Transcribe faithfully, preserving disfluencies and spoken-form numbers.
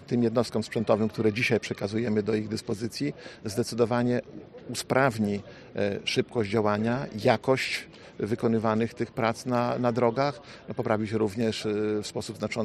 tym jednostkom sprzętowym, które dzisiaj przekazujemy do ich dyspozycji, zdecydowanie usprawni szybkość działania, jakość wykonywanych tych prac na, na drogach. No, poprawi się również w sposób znaczący